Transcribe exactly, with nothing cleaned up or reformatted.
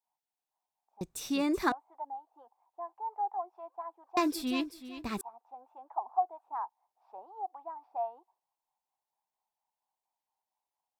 天堂似的美景让更多同学加入战局，大家争先恐后的抢，谁也不让谁。